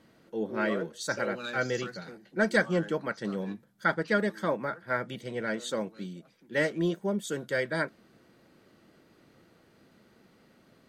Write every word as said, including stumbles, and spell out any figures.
โอไฮโอสหรัฐอเมริกาหลังจากเรียนจบมัธยมข้าพเจ้าได้เข้ามหาวิทยาลัยสองปีและมีความสนใจด้าน